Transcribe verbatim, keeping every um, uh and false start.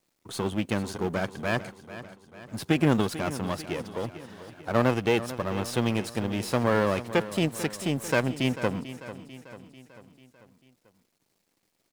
So those weekends go back to back. And speaking of the Wisconsin Muskie Expo, I don't have the dates, but I'm assuming it's going to be somewhere like fifteenth, sixteenth, seventeenth of